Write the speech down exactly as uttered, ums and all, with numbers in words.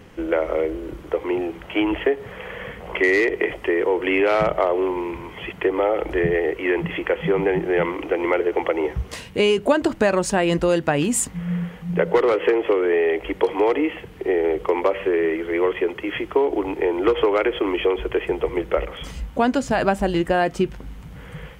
la, el dos mil quince, que este, obliga a un sistema de identificación de, de, de animales de compañía. Eh, ¿Cuántos perros hay en todo el país? De acuerdo al censo de Equipos Moris, eh, con base y rigor científico, un, en los hogares un millón setecientos mil perros. ¿Cuánto va a salir cada chip?